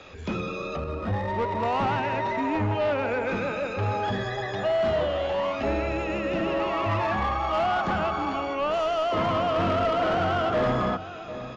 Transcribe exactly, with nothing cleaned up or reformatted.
with life beware. Oh, if I hadn't run